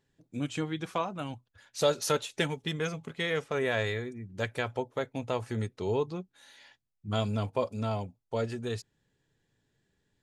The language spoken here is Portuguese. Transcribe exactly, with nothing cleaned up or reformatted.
Não tinha ouvido falar, não. Só, só te interrompi mesmo porque eu falei, ah, eu- daqui a pouco vai contar o filme todo. Não, não, po- não, pode deixar.